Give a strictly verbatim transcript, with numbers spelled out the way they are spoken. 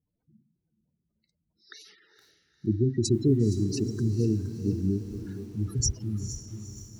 Et bien que c'était aujourd'hui, cette nouvelle de Dieu nous fascine.